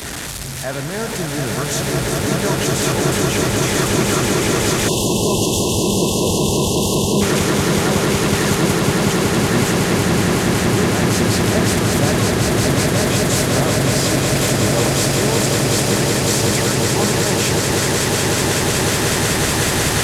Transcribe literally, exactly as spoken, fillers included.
At American University, we don't just hold access expert faculty and connections throughout the city to develop skills and experience in entrepreneurship.